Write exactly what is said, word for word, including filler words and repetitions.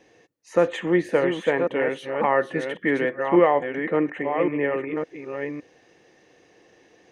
Such research centers are distributed throughout the country in nearly